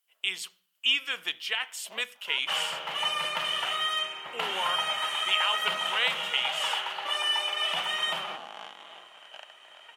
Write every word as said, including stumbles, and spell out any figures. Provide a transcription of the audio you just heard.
is either the Jack Smith case or the Alvin Bragg case.